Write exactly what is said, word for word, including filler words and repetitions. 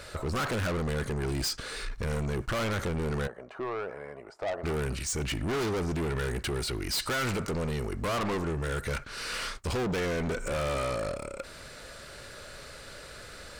was not going to have an American release, and they were probably not going to do an American tour, and he was talking to her, and she said she'd really love to do an American tour, so we scrounged up the money, and we brought him over to America. The whole band, uh,